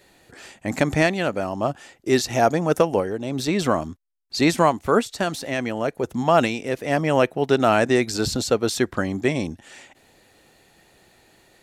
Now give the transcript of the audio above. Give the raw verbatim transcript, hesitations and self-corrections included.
And companion of Alma is having with a lawyer named Zeezrom. Zeezrom first tempts Amulek with money if Amulek will deny the existence of a supreme being.